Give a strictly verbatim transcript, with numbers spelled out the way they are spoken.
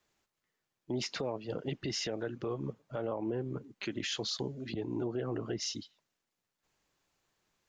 L'histoire vient épaissir l'album alors même que les chansons viennent nourrir le récit.